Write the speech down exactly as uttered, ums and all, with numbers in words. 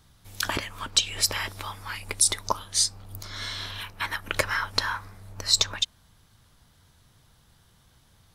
I didn't want to use the headphone mic, it's too close. And that would come out, um, there's too much